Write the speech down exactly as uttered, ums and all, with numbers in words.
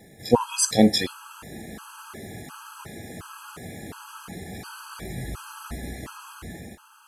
for this country.